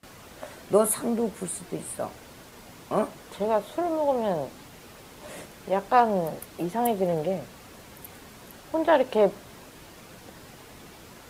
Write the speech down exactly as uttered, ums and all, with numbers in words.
너 상도 볼 수도 있어. 어? 제가 술 먹으면 약간 이상해지는 게 혼자 이렇게